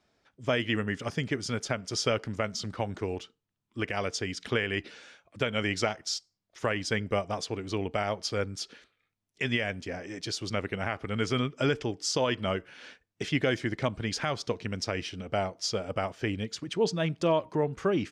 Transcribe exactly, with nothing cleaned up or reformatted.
Vaguely removed. I think it was an attempt to circumvent some Concorde legalities, clearly. I don't know the exact phrasing, but that's what it was all about. And in the end, yeah, it just was never going to happen. And as a, a little side note, if you go through the company's house documentation about uh, about Phoenix, which was named Dark Grand Prix